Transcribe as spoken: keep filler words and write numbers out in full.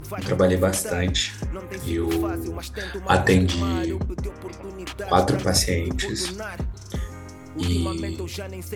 trabalhei bastante. Eu atendi quatro pacientes e